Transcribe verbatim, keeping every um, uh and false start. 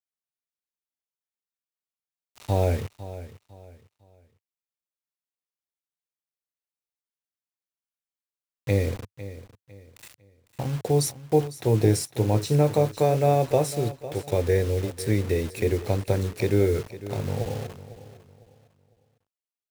はい、はい、はい、はい。ええ、ええ、ええ、ええ。観光スポットですと、街中からバスとかで乗り継いで行ける、簡単に行ける、あの